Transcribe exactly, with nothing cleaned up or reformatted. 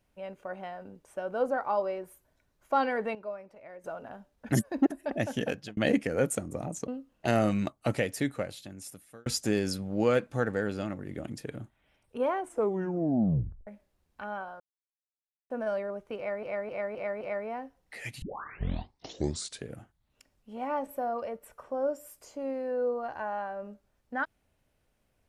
in for him. So those are always funner than going to Arizona. Yeah, Jamaica. That sounds awesome. Um, okay, two questions. The first is, what part of Arizona were you going to? Yeah, so we were um, familiar with the area, area, area, area, area. Good. Close to. Yeah, so it's close to um, not